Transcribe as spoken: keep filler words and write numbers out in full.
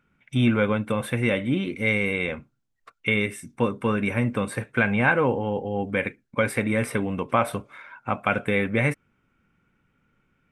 Y luego entonces de allí eh, es, po- podrías entonces planear o, o o ver cuál sería el segundo paso. Aparte del viaje.